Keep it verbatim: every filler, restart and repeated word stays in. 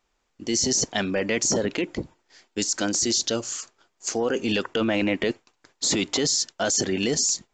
This is embedded circuit, which consists of four electromagnetic switches as relays